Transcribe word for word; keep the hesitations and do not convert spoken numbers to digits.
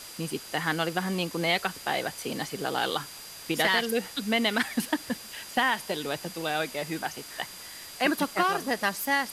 niin sitten hän oli vähän niin kuin ne ekat päivät siinä sillä lailla pidätellyt, Sääst. menemään, säästellyt, että tulee oikein hyvä sitten. Ei, mutta se on karseeta, jos